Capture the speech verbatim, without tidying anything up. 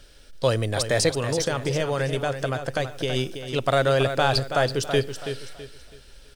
toiminnasta. Ja se kun on useampi hevonen, niin välttämättä kaikki ei kilparadoille pääse tai pystyy